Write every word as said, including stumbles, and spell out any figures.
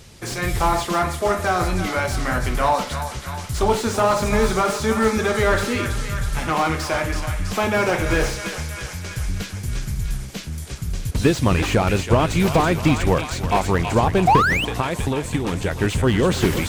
This end costs around four thousand U S American dollars. So what's this awesome news about Subaru and the W R C? I know I'm excited. Let's find out after this. This money shot is brought to you by DeechWorks, offering drop-in fitment high-flow fuel injectors for your Subi.